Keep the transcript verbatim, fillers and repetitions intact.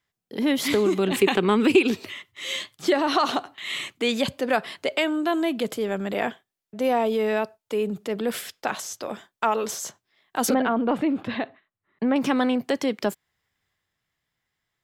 hur stor bullfitta man vill. Ja, det är jättebra. Det enda negativa med det, det är ju att det inte luftas då alls. Alltså men, den andas inte. Men kan man inte typ ta